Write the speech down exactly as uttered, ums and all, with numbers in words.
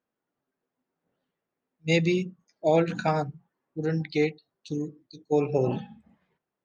Maybe old Khan wouldn't get through the coal hole.